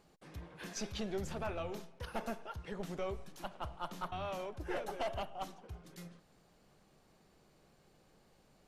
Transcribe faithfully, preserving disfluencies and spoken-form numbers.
치킨 좀 사달라우? 배고프다우? 아, 어떡해야 돼.